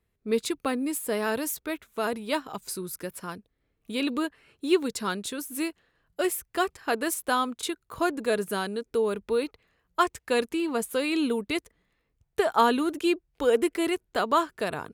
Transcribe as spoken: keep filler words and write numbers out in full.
مےٚ چھ پننس سیارس پیٹھ واریاہ افسوس گژھان ییٚلہ بہٕ یہ وٕچھان چھس ز أسۍ کتھ حدس تام چھ خود غرضانہٕ طور پٲٹھۍ اتھ قرتی وسٲیل لوٗٹتھ تہٕ آلودگی پٲدٕ کٔرتھ تباہ کران۔